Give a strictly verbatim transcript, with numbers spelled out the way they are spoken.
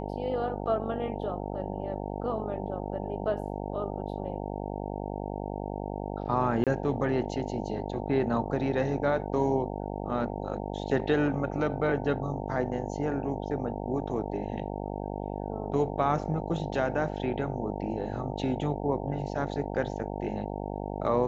चाहिए और permanent job करनी है, गवर्नमेंट जॉब करनी बस, और कुछ नहीं। हाँ, यह तो बड़ी अच्छी चीज है, क्योंकि नौकरी रहेगा तो सेटल, मतलब जब हम फाइनेंशियल रूप से मजबूत होते हैं तो हम्म। पास में कुछ ज्यादा फ्रीडम होती है, हम चीजों को अपने हिसाब से कर सकते हैं। और